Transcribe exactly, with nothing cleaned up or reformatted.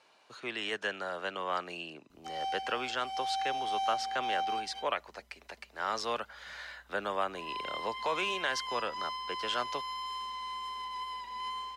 V chvíli jeden venovaný Petrovi Žantovskému s otázkami a druhý skôr ako taký, taký názor venovaný Vlkovi. Najskôr na Peťa Žantovského.